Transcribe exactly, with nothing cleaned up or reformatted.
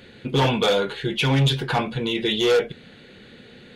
Blomberg, who joined the company the year